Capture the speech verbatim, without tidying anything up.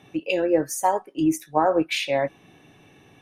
the area of South East Warwickshire.